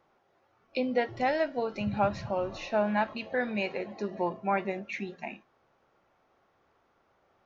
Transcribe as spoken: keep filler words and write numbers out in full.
In the televoting household shall not be permitted to vote more than three times.